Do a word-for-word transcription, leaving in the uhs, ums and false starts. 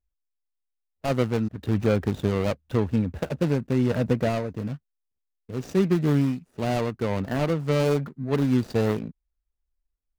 other than the two jokers who are up talking about it at the, at the gala dinner. Is C B D flower gone out of vogue? What are you saying?